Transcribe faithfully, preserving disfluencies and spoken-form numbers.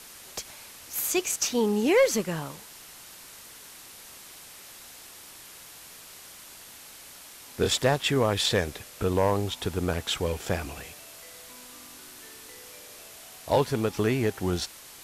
Sixteen years ago. The statue I sent belongs to the Maxwell family. Ultimately, it was